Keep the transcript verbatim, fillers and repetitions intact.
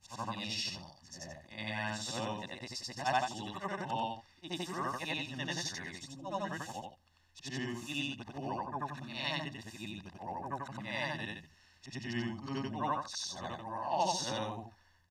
And so it's absolutely critical if you're getting the ministry, it's well critical to feed the poor. We're commanded to feed the poor. We're commanded to do good works. We're also